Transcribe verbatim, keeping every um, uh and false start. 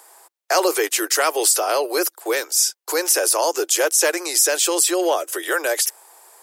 Elevate your travel style with Quince. Quince has all the jet-setting essentials you'll want for your next